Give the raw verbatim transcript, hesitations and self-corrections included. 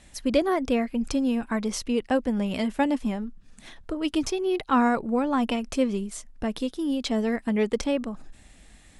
So we did not dare continue our dispute openly in front of him, but we continued our warlike activities by kicking each other under the table.